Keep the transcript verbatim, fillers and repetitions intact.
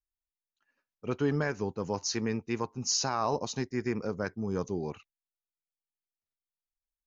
Rydw i'n meddwl dy fod ti'n mynd i fod yn sâl os wnei di ddim yfed mwy o ddŵr.